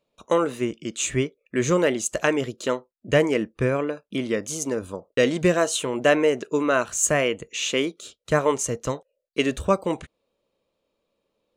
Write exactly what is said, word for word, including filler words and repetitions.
enlevé et tué le journaliste américain Daniel Pearl il y a dix-neuf ans. La libération d'Ahmed Omar Saed Sheikh, quarante-sept ans, et de trois complices